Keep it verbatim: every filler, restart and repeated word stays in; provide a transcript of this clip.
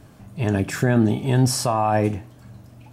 and I trim the inside